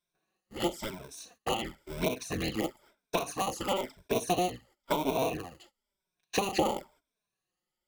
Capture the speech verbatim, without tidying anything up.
Letzteres beim nächsten Video. Das war's wieder. Bis dahin, eure Roland. Ciao, ciao.